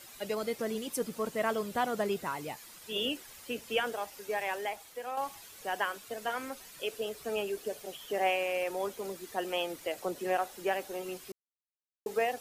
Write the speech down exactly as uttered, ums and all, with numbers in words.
Abbiamo detto all'inizio ti porterà lontano dall'Italia. Sì, sì, sì, andrò a studiare all'estero, cioè ad Amsterdam, e penso mi aiuti a crescere molto musicalmente. Continuerò a studiare con il mio Schubert,